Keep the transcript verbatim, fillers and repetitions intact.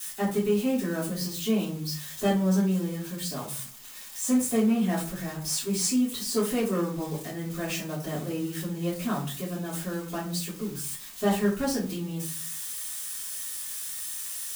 at the behavior of Missus James than was Amelia herself, since they may have, perhaps, received so favorable an impression of that lady from the account given of her by Mister Booth, that her present demeanour